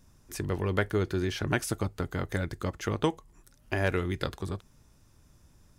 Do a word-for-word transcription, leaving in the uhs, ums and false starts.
Cébe való beköltözéssel megszakadtak-e a keleti kapcsolatok, erről vitatkozott.